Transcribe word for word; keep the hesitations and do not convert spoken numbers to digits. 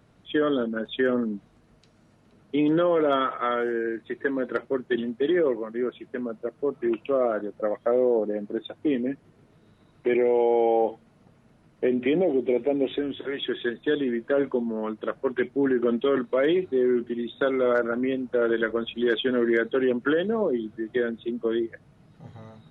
La Nación ignora al sistema de transporte del interior, cuando digo sistema de transporte, usuarios, trabajadores, empresas pymes, pero entiendo que tratándose de un servicio esencial y vital como el transporte público en todo el país, debe utilizar la herramienta de la conciliación obligatoria en pleno y te quedan cinco días.